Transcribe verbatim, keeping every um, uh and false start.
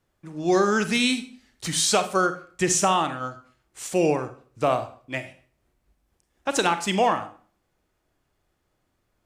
worthy to suffer dishonor for the name. That's an oxymoron.